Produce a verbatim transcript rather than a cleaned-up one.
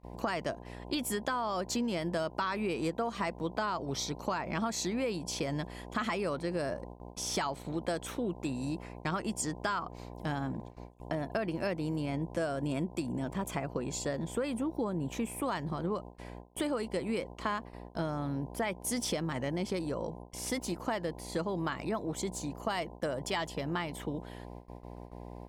块的，一直到今年的八月也都还不到五十块，然后十月以前呢，它还有这个小幅的触底，然后一直到嗯嗯二零二零年的年底呢，它才回升。所以如果你去算哈，如果最后一个月它嗯在之前买的那些有十几块的时候买，用五十几块的价钱卖出。